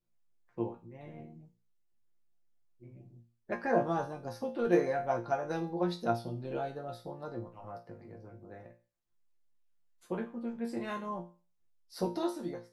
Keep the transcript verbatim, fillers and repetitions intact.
そうね。ねだからまあ、なんか外でなんか体を動かして遊んでる間はそんなでもなかったような気がするので、それほど別にあの、外遊びが